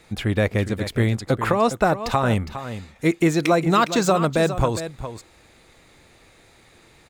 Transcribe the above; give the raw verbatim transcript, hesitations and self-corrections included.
Three decades Three of experience. Decades of experience. Across, Across that time, that time is it like is not it like just on a bedpost?